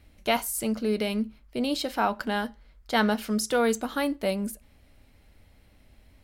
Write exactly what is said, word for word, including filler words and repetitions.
Guests including Venetia Falconer, Gemma from Stories Behind Things,